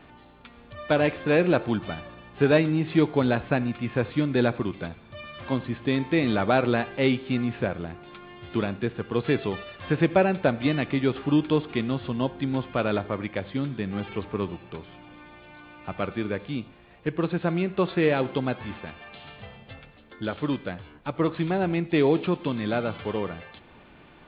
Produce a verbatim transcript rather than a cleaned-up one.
Para extraer la pulpa, se da inicio con la sanitización de la fruta, consistente en lavarla e higienizarla. Durante este proceso, se separan también aquellos frutos que no son óptimos para la fabricación de nuestros productos. A partir de aquí, el procesamiento se automatiza. La fruta, aproximadamente ocho toneladas por hora,